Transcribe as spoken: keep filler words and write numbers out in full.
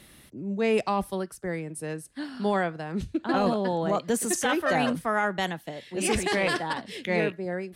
way awful experiences. More of them. Oh, well, this is suffering great, for our benefit. We this appreciate that. Great. You're very